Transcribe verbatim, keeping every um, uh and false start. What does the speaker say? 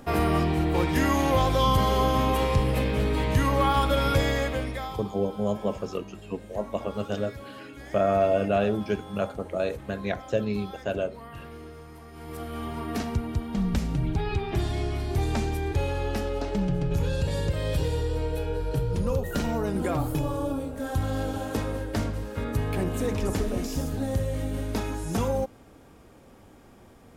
يكون هو موظف زوجته موظفة مثلا، فلا يوجد هناك من يعتني مثلا No foreign God can take your place.